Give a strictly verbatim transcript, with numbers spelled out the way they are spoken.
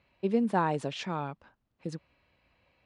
Raven's eyes are sharp. His